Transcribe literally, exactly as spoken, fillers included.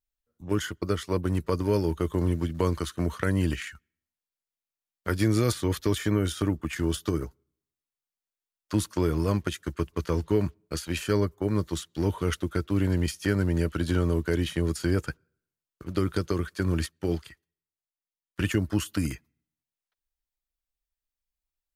Больше подошла бы не подвалу, а какому-нибудь банковскому хранилищу. Один засов толщиной с руку чего стоил. Тусклая лампочка под потолком освещала комнату с плохо оштукатуренными стенами неопределенного коричневого цвета, вдоль которых тянулись полки. Причем пустые.